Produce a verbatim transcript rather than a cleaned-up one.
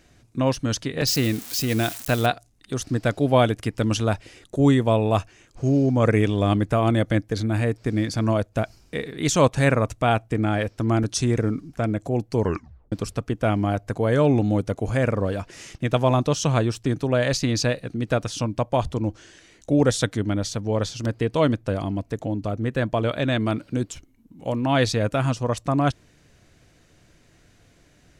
nousi myöskin esiin siinä tällä, just mitä kuvailitkin tämmöisellä kuivalla huumorilla, mitä Anja Penttisenä heitti, niin sanoi, että isot herrat päätti näin, että mä nyt siirryn tänne kulttuuritoimitusta pitämään, että kun ei ollut muita kuin herroja. Niin tavallaan tossahan justiin tulee esiin se, että mitä tässä on tapahtunut kuudessakymmenessä vuodessa, jos miettii toimittaja-ammattikuntaa, että miten paljon enemmän nyt on naisia, ja tähän suorastaan naisia